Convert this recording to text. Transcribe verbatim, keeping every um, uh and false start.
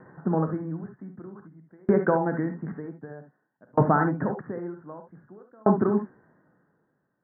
dass mal eine kleine Auszeit braucht, in die Ferien gegangen, gehen sich dort äh, ein paar feine Cocktails, lässt sich gut gehen und daraus